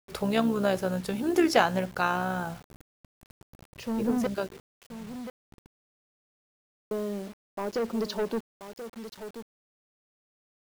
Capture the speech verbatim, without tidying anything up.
동양 문화에서는 좀 힘들지 않을까 이런 생각이. 네, 맞아요. 근데 저도 맞아요. 근데 저도